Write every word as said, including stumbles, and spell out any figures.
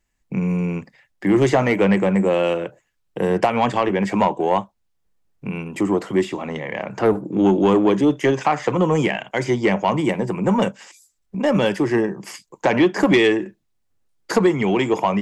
嗯，比如说像那个那个那个呃《大明王朝》里边的陈宝国，嗯，就是我特别喜欢的演员。他我我我就觉得他什么都能演，而且演皇帝演的怎么那么那么就是感觉特别特别牛的一个皇帝